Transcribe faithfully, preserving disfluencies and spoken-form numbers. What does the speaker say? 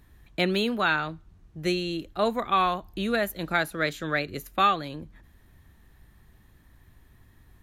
And meanwhile, the overall U S incarceration rate is falling.